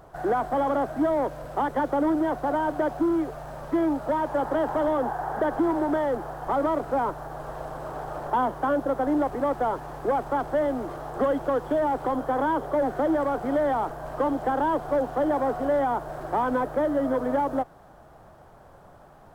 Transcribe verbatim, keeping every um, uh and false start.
La celebració a Catalunya serà d'aquí cinc, quatre, tres segons, d'aquí un moment. El Barça està entretenint la pilota, ho està fent Goicoechea, com Carrasco ho feia Basilea, com Carrasco ho feia Basilea en aquella inoblidable